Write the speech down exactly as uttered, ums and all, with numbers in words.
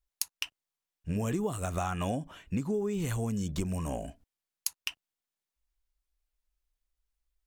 Mweri wa gathano niguo wi heho nyingi muno.